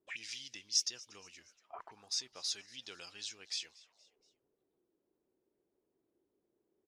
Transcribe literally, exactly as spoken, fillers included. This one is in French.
Puis des mystères glorieux, à commencer par celui de la résurrection.